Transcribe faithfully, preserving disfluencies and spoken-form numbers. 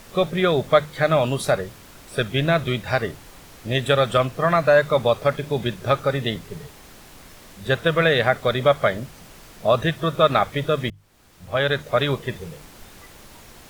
ଲୋକପ୍ରିୟ ଉପାଖ୍ୟାନ ଅନୁସାରେ ସେ ବିନା ଦ୍ୱିଧାରେ ନିଜର ଯନ୍ତ୍ରଣାଦାୟକ ବଥଟିକୁ ବିଦ୍ଧ କରିଦେଇଥିଲେ। ଯେତେବେଳେ ଏହା କରିବା ପାଇଁ ଅଧିକୃତ ନାପିତ ବି ଭୟରେ ଥରି ଉଠିଥିଲେ।